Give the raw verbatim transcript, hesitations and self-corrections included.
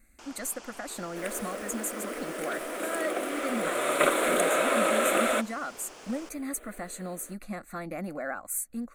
Just the professional your small business was looking for. But you didn't have one, because you can do something jobs. LinkedIn has professionals you can't find anywhere else, including